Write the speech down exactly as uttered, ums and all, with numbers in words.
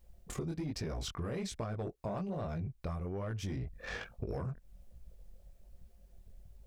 for the details. grace bible online dot org or